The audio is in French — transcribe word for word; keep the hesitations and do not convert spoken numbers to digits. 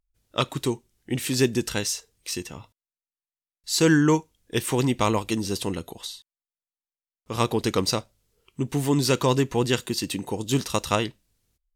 un couteau, une fusée de détresse, et cetera. Seule l'eau est fournie par l'organisation de la course. Raconté comme ça, nous pouvons nous accorder pour dire que c'est une course d'ultra-trail,